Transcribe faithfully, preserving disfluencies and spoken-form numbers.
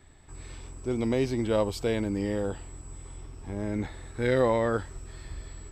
did an amazing job of staying in the air. And there are